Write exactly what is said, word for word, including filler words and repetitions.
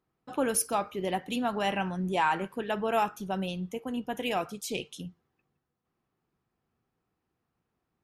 Dopo lo scoppio della Prima guerra mondiale collaborò attivamente con i Patrioti cechi.